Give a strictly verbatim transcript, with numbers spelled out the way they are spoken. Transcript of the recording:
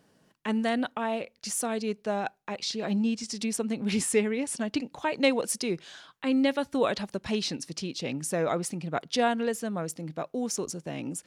And then I decided that actually I needed to do something really serious, and I didn't quite know what to do. I never thought I'd have the patience for teaching. So I was thinking about journalism. I was thinking about all sorts of things.